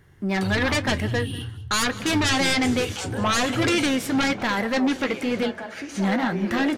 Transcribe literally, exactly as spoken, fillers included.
ഞങ്ങളുടെ കഥകൾ R K നാരായണന്റെ മാൽഗുഡി ഡേയ്സുമായി താരതമ്യപ്പെടുത്തിയതിൽ ഞാൻ അന്താളി